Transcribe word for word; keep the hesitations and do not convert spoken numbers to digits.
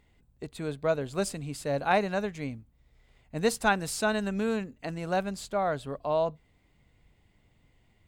it to his brothers. Listen, he said, I had another dream. And this time the sun and the moon and the eleven stars were all